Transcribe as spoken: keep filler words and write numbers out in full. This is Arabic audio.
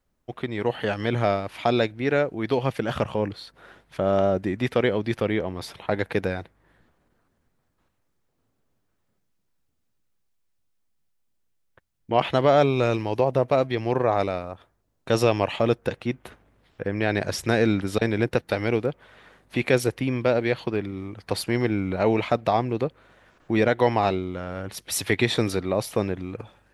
ممكن يروح يعملها في حلة كبيرة ويدوقها في الآخر خالص. فدي دي طريقة ودي طريقة مثلا، حاجة كده يعني. ما احنا بقى ال- الموضوع ده بقى بيمر على كذا مرحلة تأكيد، فاهمني؟ يعني أثناء الديزاين اللي انت بتعمله ده، في كذا تيم بقى بياخد التصميم اللي أول حد عامله ده، ويراجعوا مع السبيسيفيكيشنز اللي أصلا